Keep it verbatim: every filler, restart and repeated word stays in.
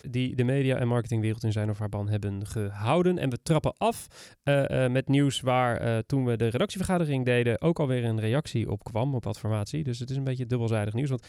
die de media- en marketingwereld in zijn of haar ban hebben gehouden. En we trappen af uh, uh, met nieuws waar uh, toen we de redactievergadering deden ook alweer een reactie op kwam, op Adformatie. Dus het is een beetje dubbelzijdig nieuws. Want